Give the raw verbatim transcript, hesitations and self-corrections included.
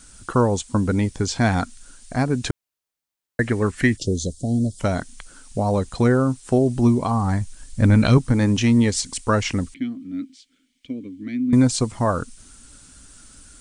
curls from beneath his hat added to regular features a fine effect, while a clear, full blue eye and an open, ingenuous expression of countenance told of manliness of heart.